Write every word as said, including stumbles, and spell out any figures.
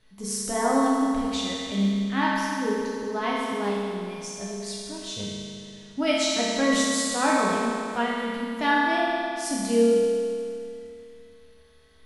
The spell of the picture and an absolute lifelikeliness of expression, which, at first startling, finally confounded, subdued,